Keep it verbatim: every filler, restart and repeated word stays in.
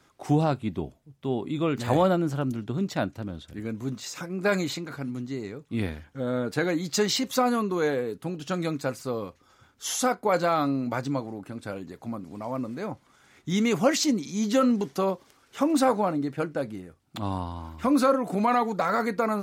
구하기도 또 이걸 자원하는 네. 사람들도 흔치 않다면서요. 이건 문제, 상당히 심각한 문제예요. 예. 어, 제가 이천십사 년도에 동두천 경찰서 수사과장 마지막으로 경찰 이제 그만두고 나왔는데요. 이미 훨씬 이전부터 형사 구하는 게 별따기예요. 아. 형사를 그만하고 나가겠다는